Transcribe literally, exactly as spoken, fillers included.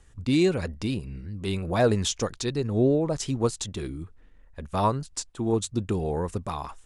Deir ad-Din, being well instructed in all that he was to do, advanced towards the door of the bath.